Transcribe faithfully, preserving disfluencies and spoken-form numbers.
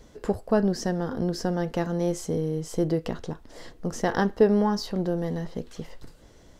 pourquoi nous sommes, nous sommes incarnés ces, ces deux cartes-là. Donc c'est un peu moins sur le domaine affectif.